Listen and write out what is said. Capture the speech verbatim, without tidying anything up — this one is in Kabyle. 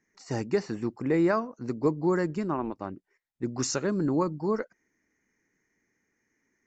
thegga tdukkla-a deg wayyur-agi n Remḍan, deg usɣim n waggur